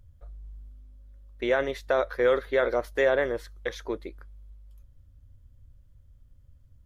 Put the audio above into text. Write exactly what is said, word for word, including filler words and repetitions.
Pianista georgiar gaztearen eskutik.